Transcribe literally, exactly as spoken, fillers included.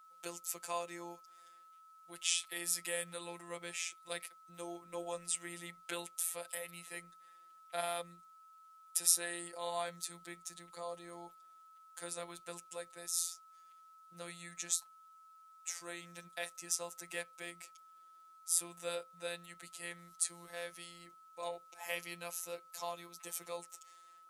built for cardio, which is again a load of rubbish. Like no no one's really built for anything. Um, to say, oh, I'm too big to do cardio because I was built like this. No, you just trained and ate yourself to get big, so that then you became too heavy, well, heavy enough that cardio was difficult,